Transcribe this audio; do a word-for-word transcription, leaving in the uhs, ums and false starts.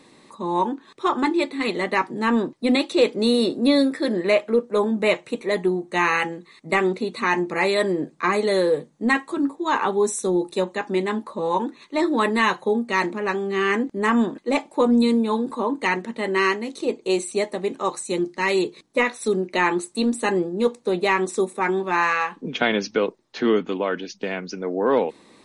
ของเพราะมันเฮ็ดให้ระดับน้ำอยู่ในเขตนี้ยืงขึ้นและลดลงแบบผิดฤดูกาลดังที่ท่านไบรอันไอเลอร์นักค้นคว้าอาวุโสเกี่ยวกับแม่น้ำของและหัวหน้าโครงการพลังงานน้ำและความยืนยงของการพัฒนาในเขตเอเชียตะวันออกเฉียงใต้จากศูนย์กลางสติมสันยกตัวอย่างสู่ฟังว่า China's built two of the largest dams in the world